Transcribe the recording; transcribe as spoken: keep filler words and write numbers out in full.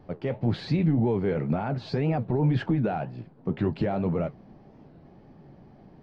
que é possível governar sem a promiscuidade, porque o que há no Brasil